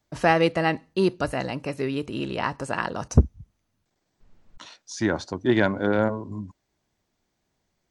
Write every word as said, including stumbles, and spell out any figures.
A felvételen épp az ellenkezőjét éli át az állat. Sziasztok! Igen,